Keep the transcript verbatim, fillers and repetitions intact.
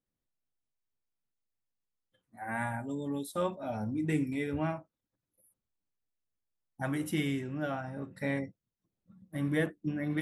À, logo shop ở Mỹ Đình ấy đúng không? À, Mỹ Trì đúng rồi, ok. Anh biết, anh biết